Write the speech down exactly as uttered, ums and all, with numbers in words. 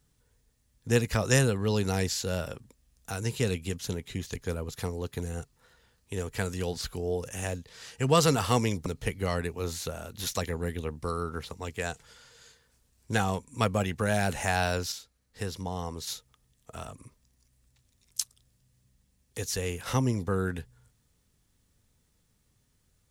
They had a, they had a really nice, uh, I think he had a Gibson acoustic that I was kind of looking at, you know, kind of the old school. It had, it wasn't a humming in the pick guard. It was uh, just like a regular bird or something like that. Now, my buddy Brad has his mom's, um, it's a hummingbird